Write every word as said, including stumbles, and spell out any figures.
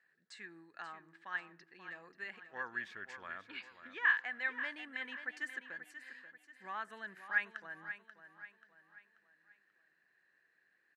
to um, find, you know, the... Or a research lab. Yeah, and there are many, many participants. Rosalind Franklin.